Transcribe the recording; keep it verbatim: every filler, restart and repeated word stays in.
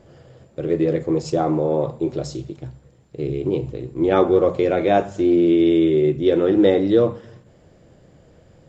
per vedere come siamo in classifica. E niente, mi auguro che i ragazzi diano il meglio.